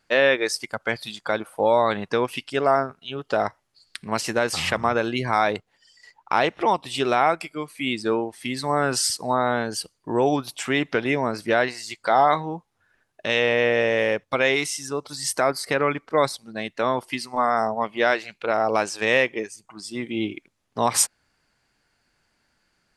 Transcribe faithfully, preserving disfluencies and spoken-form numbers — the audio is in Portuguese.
Vegas, fica perto de Califórnia. Então eu fiquei lá em Utah, numa cidade Ah, chamada Lehigh. Aí pronto, de lá o que que eu fiz? Eu fiz umas, umas road trip ali, umas viagens de carro para esses outros estados que eram ali próximos, né? Então eu fiz uma, uma viagem para Las Vegas, inclusive, nossa,